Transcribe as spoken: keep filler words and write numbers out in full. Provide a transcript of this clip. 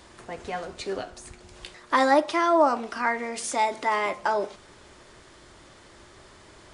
like yellow tulips. I like how um, Carter said that, oh,